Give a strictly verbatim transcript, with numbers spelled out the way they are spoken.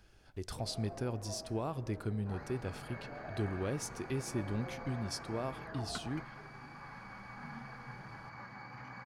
les transmetteurs d'histoire des communautés d'Afrique de l'Ouest, et c'est donc une histoire issue